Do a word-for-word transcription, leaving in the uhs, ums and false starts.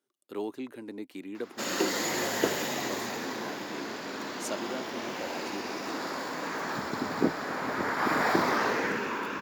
രോഹിൽഖണ്ഡിന്റെ കിരീടഭൂമി സമിത